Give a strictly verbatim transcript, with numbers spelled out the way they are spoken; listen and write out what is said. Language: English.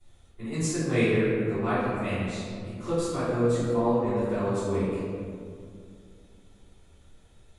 An instant later, the light had vanished, eclipsed by those who followed in the fellow's wake.